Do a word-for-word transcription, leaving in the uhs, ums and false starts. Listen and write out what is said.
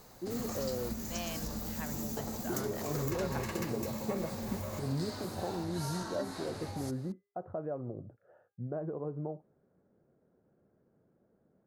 then having all this done. Pour mieux comprendre l'usage de la technologie à travers le monde. Malheureusement,